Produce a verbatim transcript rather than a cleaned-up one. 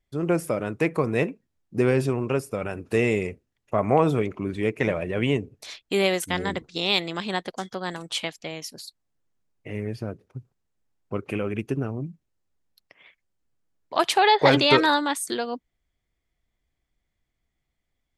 es un restaurante con él, debe ser un restaurante famoso, inclusive que le vaya bien. Y debes ganar Muy- bien. Imagínate cuánto gana un chef de esos. Exacto. Porque lo griten aún. Ocho horas al día ¿Cuánto? nada más. Luego